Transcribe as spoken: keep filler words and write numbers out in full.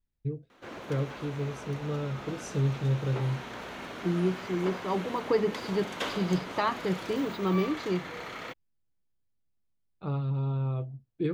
Viu? Foi algo que veio, assim, de uma crescente, né, pra mim. Isso, isso. Alguma coisa que te, te destaque assim ultimamente? Ah, eu